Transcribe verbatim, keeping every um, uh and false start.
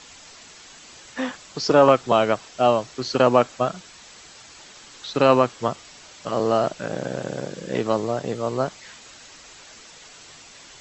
Kusura bakma agam. Tamam, kusura bakma. Kusura bakma. Valla eee, eyvallah eyvallah.